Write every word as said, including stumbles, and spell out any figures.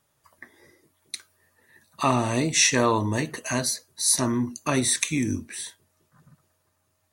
I shall make us some ice cubes.